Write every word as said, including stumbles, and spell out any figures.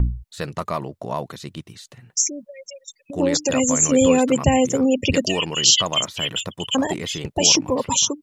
Sen takaluukku aukesi kitisten. Kuljettaja painoi toistamatta ja kuormurin tavarasäilöstä putkahti esiin kuorma-aksela.